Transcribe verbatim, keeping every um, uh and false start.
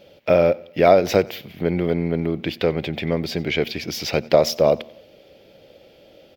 Äh, ja, ist halt, wenn du, wenn, wenn du dich da mit dem Thema ein bisschen beschäftigst, ist es halt das Datum.